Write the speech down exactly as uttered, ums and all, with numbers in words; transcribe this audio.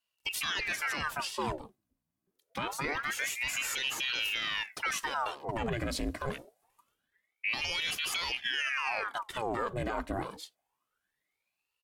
I'm gonna go see Curry. Doctor Oz.